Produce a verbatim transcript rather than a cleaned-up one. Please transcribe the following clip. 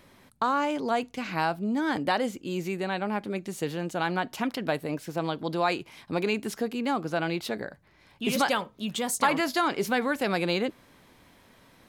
I like to have none. That is easy. Then I don't have to make decisions, and I'm not tempted by things because I'm like, well, do I? Am I going to eat this cookie? No, because I don't eat sugar. You it's just my, don't. You just don't. I just don't. It's my birthday. Am I going to eat it?